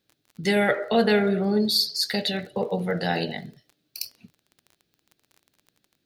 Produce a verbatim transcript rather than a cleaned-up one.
There are other ruins scattered all over the island.